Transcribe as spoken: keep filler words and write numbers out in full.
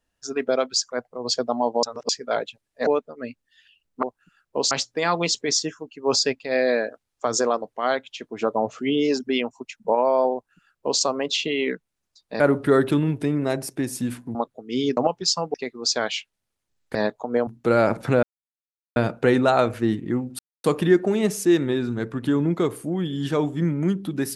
libera a bicicleta para você dar uma volta na cidade. É boa também. Mas tem algo específico que você quer fazer lá no parque, tipo jogar um frisbee, um futebol, ou somente é, Cara, o pior é que eu não tenho nada específico uma comida, uma opção boa, o que é que você acha? É, comer um... pra, pra, pra ir lá ver. Eu só queria conhecer mesmo, é porque eu nunca fui e já ouvi muito desse